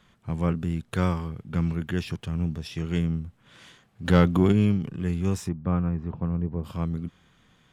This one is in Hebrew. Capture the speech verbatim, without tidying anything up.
אבל בעיקר גם ריגש אותנו בשירים. געגועים ליוסי בנאי, זיכרונו לברכה,